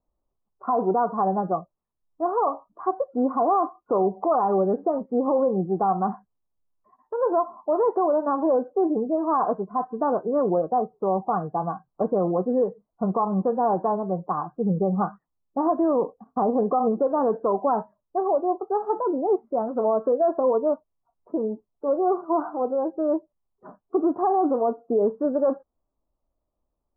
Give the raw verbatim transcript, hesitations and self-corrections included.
拍不到他的那种，然后他自己还要走过来我的相机后面，你知道吗？那时候我在跟我的男朋友视频电话，而且他知道的，因为我有在说话，你知道吗？而且我就是很光明正大的在那边打视频电话，然后就还很光明正大的走过来，然后我就不知道他到底在想什么，所以那时候我就挺我就哇我真的是不知道要怎么解释这个